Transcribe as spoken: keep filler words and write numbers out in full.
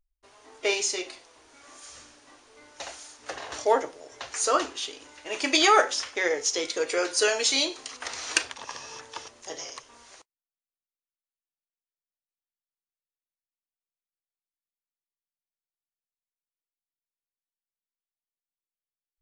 basic portable sewing machine. And it can be yours here at Stagecoach Road Sewing Machine today.